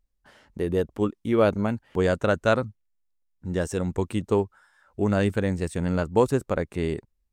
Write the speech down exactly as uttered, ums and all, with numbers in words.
de Deadpool y Batman. Voy a tratar de hacer un poquito una diferenciación en las voces para que